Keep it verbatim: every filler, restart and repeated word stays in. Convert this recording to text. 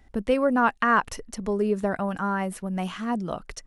But they were not apt to believe their own eyes when they had looked.